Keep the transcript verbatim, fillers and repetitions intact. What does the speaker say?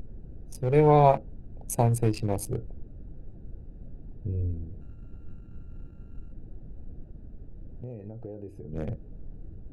それは賛成します。うん。ねえ、なんか嫌ですよね。